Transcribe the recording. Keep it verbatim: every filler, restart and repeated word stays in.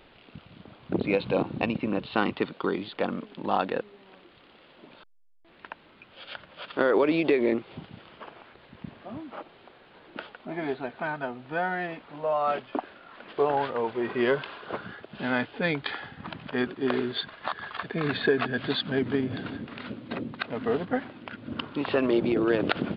So he has to, anything that's scientific grade, he's got to log it. Alright, what are you digging? Oh, look at this, I found a very large bone over here, and I think it is, I think he said that this may be a vertebrae? He said maybe a rib.